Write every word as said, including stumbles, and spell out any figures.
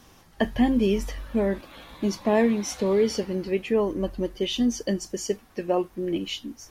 Attendees heard inspiring stories of individual mathematicians and specific developing nations.